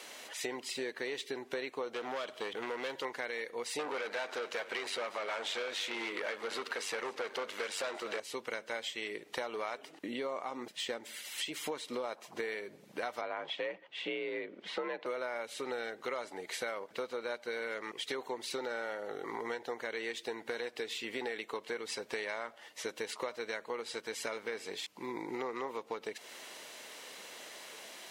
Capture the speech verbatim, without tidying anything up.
Simți că ești în pericol de moarte în momentul în care o singură dată te-a prins o avalanșă și ai văzut că se rupe tot versantul deasupra ta și te-a luat. Eu am și am și fost luat de avalanșe și sunetul ăla sună groaznic sau totodată știu cum sună în momentul în care ești în perete și vine elicopterul să te ia, să te scoată de acolo, să te salveze. Și nu, nu vă pot explica.